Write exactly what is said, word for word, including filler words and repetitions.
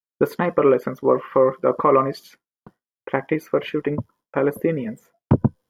The sniper lessons were for the colonists' practice for shooting Palestinians.